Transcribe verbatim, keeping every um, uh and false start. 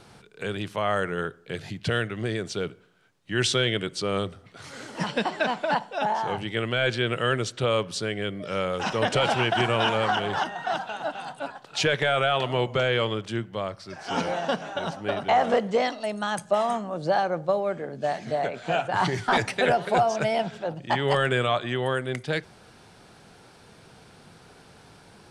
And he fired her, and he turned to me and said, "You're singing it, son." So if you can imagine Ernest Tubb singing uh, "Don't Touch Me If You Don't Love Me," check out Alamo Bay on the jukebox. It's, uh, it's me doing Evidently, it. My phone was out of order that day because I, I could have flown in for that. You weren't in. You weren't in Texas.